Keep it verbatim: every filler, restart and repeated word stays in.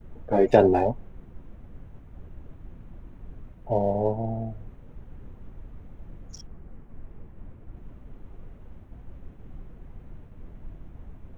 알지 않나요? 어.